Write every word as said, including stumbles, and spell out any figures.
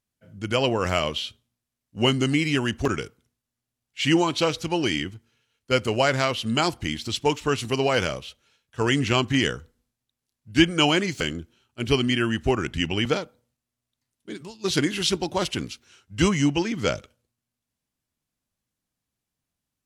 the Delaware House when the media reported it. She wants us to believe that the White House mouthpiece, the spokesperson for the White House, Karine Jean-Pierre, didn't know anything until the media reported it. Do you believe that? I mean, listen, these are simple questions. Do you believe that?